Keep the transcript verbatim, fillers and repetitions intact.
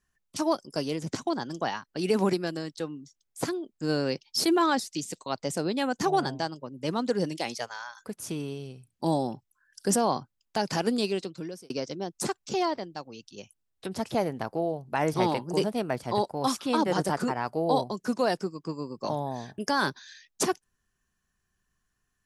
타고, 그러니까 예를 들어 타고나는 거야. 이래버리면은 좀 상, 그, 실망할 수도 있을 것 같아서. 왜냐면 타고난다는 건 내 맘대로 되는 게 아니잖아. 그치. 어. 그래서 딱 다른 얘기를 좀 돌려서 얘기하자면 착해야 된다고 얘기해. 좀 착해야 된다고? 말 잘 어, 듣고, 근데, 선생님 말 잘 듣고, 어, 시키는 아, 대로 맞아. 다 그, 잘하고. 어, 어, 그거야, 그거, 그거, 그거. 어. 그러니까 착,